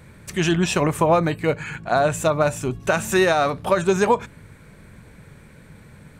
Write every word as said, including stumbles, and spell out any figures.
Ce que j'ai lu sur le forum est que euh, ça va se tasser à proche de zéro.